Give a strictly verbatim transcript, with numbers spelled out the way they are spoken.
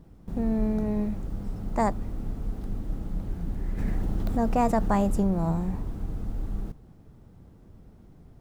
อืมแต่แล้วแกจะไปจริงเหรอ